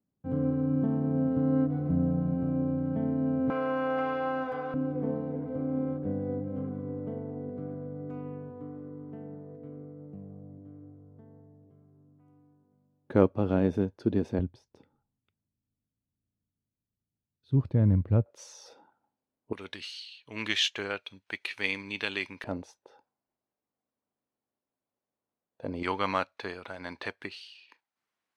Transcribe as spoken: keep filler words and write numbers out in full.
Körperreise zu dir selbst. Such dir einen Platz, wo du dich ungestört und bequem niederlegen kannst. Deine Yogamatte oder einen Teppich